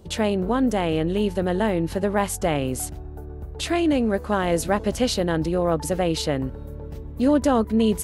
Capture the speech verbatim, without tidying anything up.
train one day and leave them alone for the rest days. Training requires repetition under your observation. Your dog needs